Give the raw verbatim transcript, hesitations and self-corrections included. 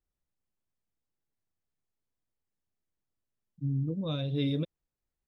Ừ, đúng rồi thì